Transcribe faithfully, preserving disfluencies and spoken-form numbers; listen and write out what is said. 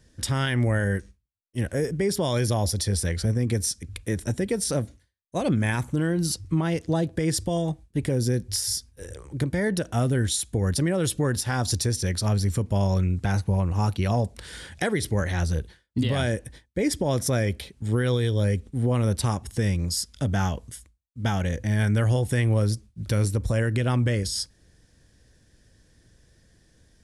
time where, you know, baseball is all statistics. I think it's, it's I think it's a, a lot of math nerds might like baseball because it's compared to other sports. I mean, other sports have statistics, obviously football and basketball and hockey, all, every sport has it. Yeah. But baseball, it's like really like one of the top things about, about it. And their whole thing was, does the player get on base?